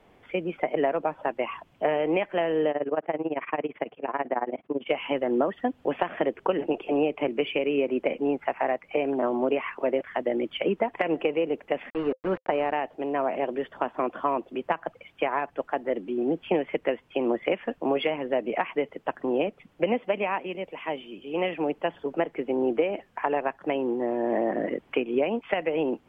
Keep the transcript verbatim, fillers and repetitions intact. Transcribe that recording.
السادسة إلا ربع صباحا. الناقلة الوطنية حريصة كالعادة على نجاح هذا الموسم، وسخرت كل إمكانياتها البشرية لتأمين سفرات آمنة ومريحة وذات خدمات جيدة. تم كذلك تسخير ثلاث سيارات من نوع إيربوس ثلاثمئة وثلاثين بطاقة استيعاب تقدر ب مئتين وستة وستين مسافر ومجهزة بأحدث التقنيات. بالنسبة لعائلات الحاجيج ينجموا يتصلوا بمركز النداء على الرقمين التاليين سبعين